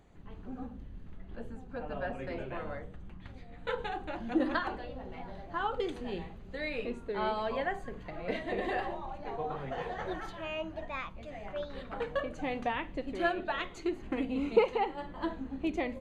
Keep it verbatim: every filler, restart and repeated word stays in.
This is put the best face forward. How old is he? Three. He's three. Oh, yeah, that's okay. He turned back to three. He turned back to three. He turned back to three. He turned